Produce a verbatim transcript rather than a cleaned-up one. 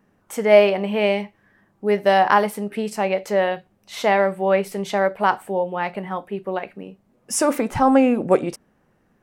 today and here with uh, Alice and Pete, I get to share a voice and share a platform where I can help people like me. Sophie, tell me what you